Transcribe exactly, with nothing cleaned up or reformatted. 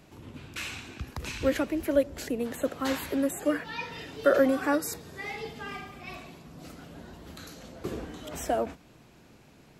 We're shopping for like cleaning supplies in this store for our new house. So